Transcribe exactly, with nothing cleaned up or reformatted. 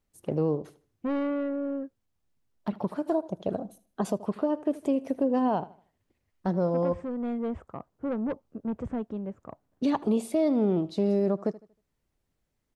ですけど、へー。あれ告白だったっけなあ、そう、告白っていう曲が、あのー、ここ数年ですか？それも、めっちゃ最近ですか？いや、にせんじゅうろく